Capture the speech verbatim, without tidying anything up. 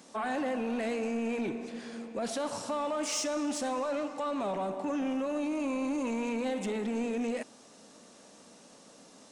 على الليل وسخر الشمس والقمر كل يجري